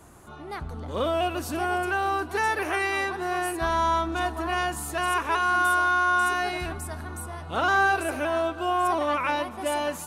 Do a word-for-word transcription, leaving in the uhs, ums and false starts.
نقلة ورسل وترحيبنا مثل السحايب ارحبوا عد